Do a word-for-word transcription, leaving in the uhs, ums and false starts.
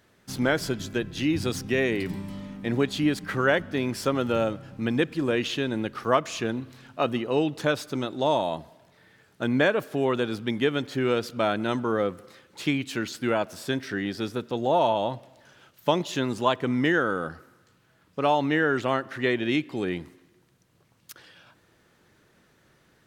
This message that Jesus gave, in which he is correcting some of the manipulation and the corruption of the Old Testament law, a metaphor that has been given to us by a number of teachers throughout the centuries is that the law functions like a mirror, but all mirrors aren't created equally.